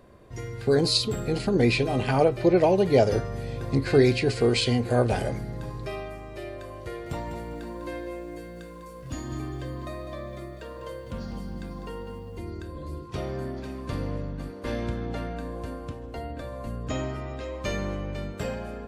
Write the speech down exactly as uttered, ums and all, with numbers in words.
for information on how to put it all together and create your first hand-carved item.